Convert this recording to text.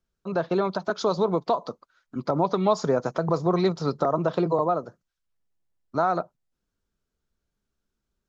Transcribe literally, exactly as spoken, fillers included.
داخلي ما بتحتاجش باسبور ببطاقتك. انت مواطن مصري، هتحتاج باسبور ليه في طيران داخلي جوه بلدك؟ لا لا.